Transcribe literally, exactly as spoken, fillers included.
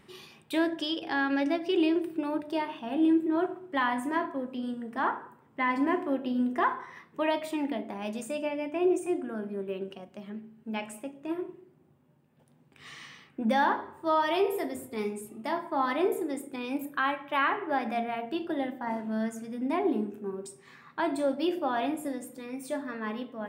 जो कि मतलब कि लिम्फ नोड क्या है, लिम्फ नोड प्लाज्मा प्रोटीन का प्लाज्मा प्रोटीन का प्रोडक्शन करता है, जिसे क्या कहते हैं, जिसे ग्लोब्यूलिन कहते हैं। नेक्स्ट देखते हैं, the foreign substance the foreign substance are trapped by the reticular fibres with in the lymph nodes. और जो भी फॉरेन सब्सटेंस जो हमारी